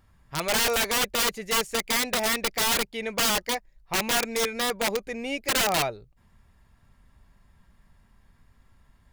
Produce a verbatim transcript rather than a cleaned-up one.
हमरा लगैत अछि जे सेकेंड हैंड कार किनबाक हमर निर्णय बहुत नीक रहल।